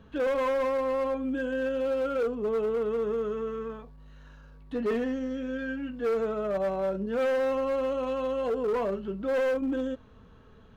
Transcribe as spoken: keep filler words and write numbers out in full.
Miller, Didania was Domi.